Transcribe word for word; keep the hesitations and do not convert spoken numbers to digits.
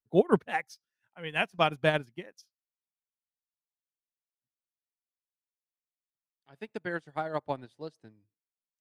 quarterbacks, I mean, that's about as bad as it gets. I think the Bears are higher up on this list than